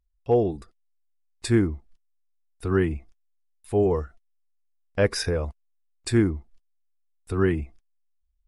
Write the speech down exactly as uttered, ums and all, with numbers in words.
Hold. Two, three, four. Exhale. Two, three,